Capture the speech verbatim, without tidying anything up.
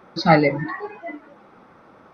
silent